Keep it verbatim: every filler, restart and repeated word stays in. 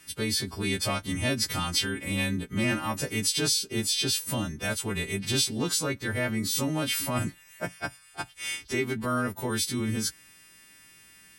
It's basically a Talking Heads concert, and man, I'll tell it's just it's just fun. That's what it. It just looks like they're having so much fun. David Byrne, of course, doing his